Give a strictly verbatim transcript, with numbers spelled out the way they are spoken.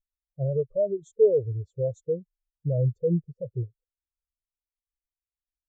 I have a private score with this rascal, and I intend to settle it.